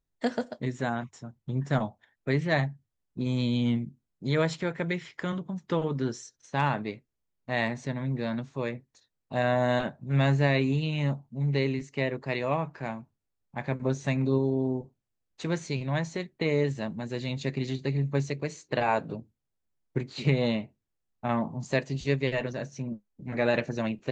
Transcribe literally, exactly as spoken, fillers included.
Exato. Então, pois é. E, e eu acho que eu acabei ficando com todos, sabe? É, se eu não me engano, foi. Ah, mas aí, um deles, que era o Carioca, acabou sendo. Tipo assim, não é certeza, mas a gente acredita que ele foi sequestrado. Porque ah, um certo dia vieram, assim, uma galera fazer uma